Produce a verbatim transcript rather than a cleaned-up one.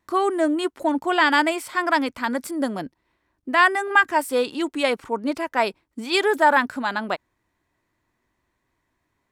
खौ नोंनि फ'नखौ लानानै सांग्राङै थानो थिन्दोंमोन। दा नों माखासे इउ.पि.आइ. फ्र'डनि थाखाय जि रोजा रां खोमानांबाय।